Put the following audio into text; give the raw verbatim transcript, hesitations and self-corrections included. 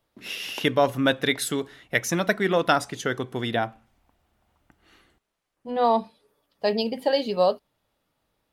chyba v Matrixu. Jak si na takovýhle otázky člověk odpovídá? No, tak někdy celý život.